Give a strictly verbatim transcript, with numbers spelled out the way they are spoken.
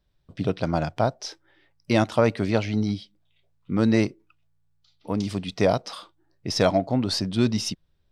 pilote la main à la pâte, et un travail que Virginie menait au niveau du théâtre, et c'est la rencontre de ces deux disciplines.